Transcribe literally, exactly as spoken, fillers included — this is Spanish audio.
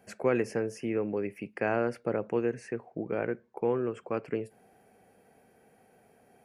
las cuales han sido modificadas para poderse jugar con los cuatro instrumentos.